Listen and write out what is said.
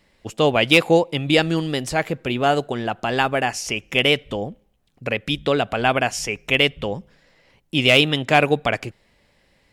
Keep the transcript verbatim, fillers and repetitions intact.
Gustavo Vallejo, envíame un mensaje privado con la palabra secreto, repito, la palabra secreto, y de ahí me encargo para que